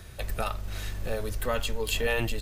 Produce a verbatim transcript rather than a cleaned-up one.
like that, uh, with gradual changes.